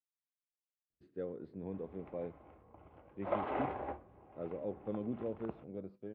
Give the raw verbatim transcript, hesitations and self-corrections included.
Der ist ein Hund auf jeden Fall richtig gut. Also auch wenn man gut drauf ist, um Gottes Willen.